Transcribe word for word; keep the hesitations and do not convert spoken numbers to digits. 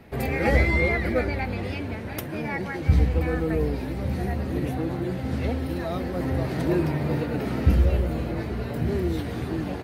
De la merienda, ¿no? El agua de la